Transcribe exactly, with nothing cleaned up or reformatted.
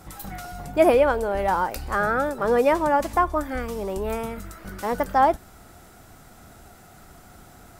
Giới thiệu với mọi người rồi. Đó, mọi người nhớ follow TikTok của hai người này nha. Đó, sắp tới